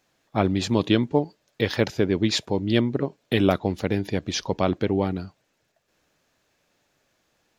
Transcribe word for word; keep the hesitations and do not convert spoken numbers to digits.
Al mismo tiempo, ejerce de obispo miembro en la Conferencia Episcopal Peruana.